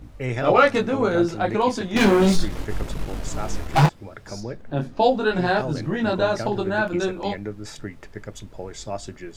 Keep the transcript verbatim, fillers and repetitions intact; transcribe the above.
Now what I could do is, I could also use, and fold it in half, this green Hadas, fold it in half, and then, oh, end of the street to pick up some Polish sausages.